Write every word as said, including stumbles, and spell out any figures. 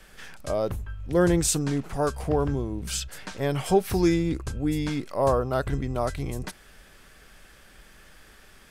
uh, learning some new parkour moves, and hopefully we are not going to be knocking into